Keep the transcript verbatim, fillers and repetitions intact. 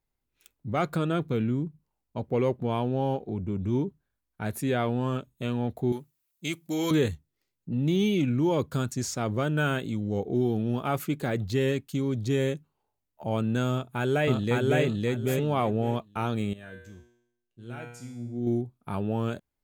Bákan náà pẹ̀lú, ọ̀pọ̀lọpọ̀ àwọn òdòdó àti àwọn ẹranko ipò rẹ̀ ní ìlú ọ̀kan ti Savannah Ìwọ̀-oòrùn Áfíríkà jẹ́ kí ó jẹ́ ọ̀nà aláìlẹ́gbẹ́ fún àwọn arìnrìn-àjò láti wo àwọn